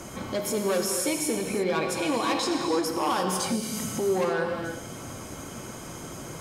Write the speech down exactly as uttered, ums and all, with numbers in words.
that's in row six of the periodic table actually corresponds to four